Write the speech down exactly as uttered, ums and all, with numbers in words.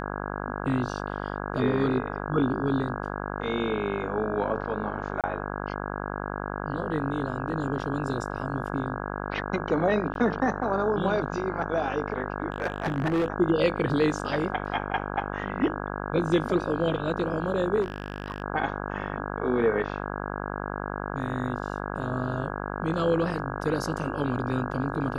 ماشي. طب قول إيه, قول لي قول لي انت. ايه هو اطول نهر في العالم؟ نهر النيل عندنا يا باشا، بنزل استحمى فيه. كمان وانا اول ميه اه. بتيجي مالها عكرك. الميه بتيجي اكر ليه صحيح. نزل في الحمار، هات الحمار يا بيه. قول يا باشا. ماشي. آه مين اول واحد طلع سطح القمر؟ ده انت ممكن ما